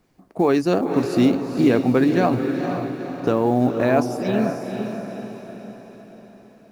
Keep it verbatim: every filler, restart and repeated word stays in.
coisa por si e é com berinjela. Então, é assim.